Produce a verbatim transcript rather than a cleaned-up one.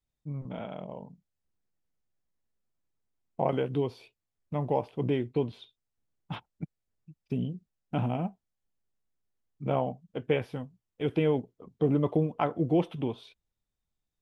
Não. Olha, doce. Não gosto, odeio todos. Sim. Aham. Não, é péssimo. Eu tenho problema com a- o gosto doce.